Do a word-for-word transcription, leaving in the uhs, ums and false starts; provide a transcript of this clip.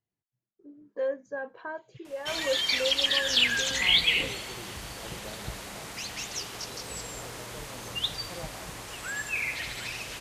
The Zapatilla was minimal engagement.